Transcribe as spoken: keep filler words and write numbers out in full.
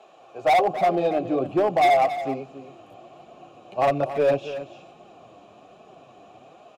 is I will come in and do a gill biopsy on the fish